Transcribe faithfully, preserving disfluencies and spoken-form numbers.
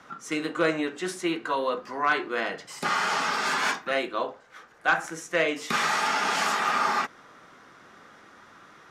See the grain, you'll just see it go a bright red. There you go. That's the stage.